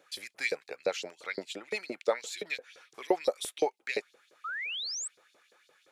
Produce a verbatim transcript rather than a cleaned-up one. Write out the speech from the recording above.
Светенко, нашему хранителю времени, потому что сегодня ровно сто пять